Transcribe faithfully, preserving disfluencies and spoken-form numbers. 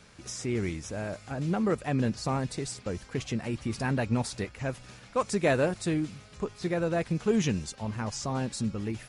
series. Uh, a number of eminent scientists, both Christian, atheist and agnostic, have got together to put together their conclusions on how science and belief